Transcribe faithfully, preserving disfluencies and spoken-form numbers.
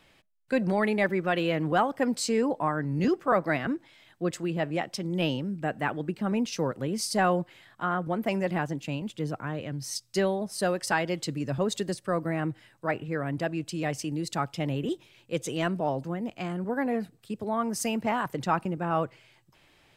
Good morning, everybody, and welcome to our new program, which we have yet to name, but that will be coming shortly. So uh, one thing that hasn't changed is I am still so excited to be the host of this program right here on W T I C News Talk ten eighty. It's Ann Baldwin, and we're going to keep along the same path and talking about